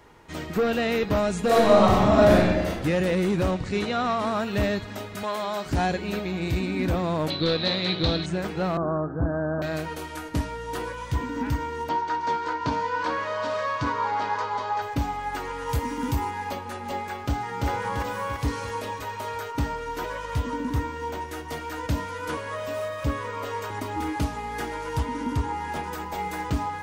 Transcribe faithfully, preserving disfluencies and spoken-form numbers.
گلی باز داره گریدم خیالت ما خرئی میرم گلی گل زنداغه